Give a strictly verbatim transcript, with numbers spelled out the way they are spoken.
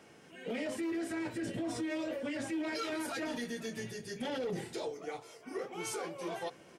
When you see this artist push you, when you see white girl, move. Down here, representing for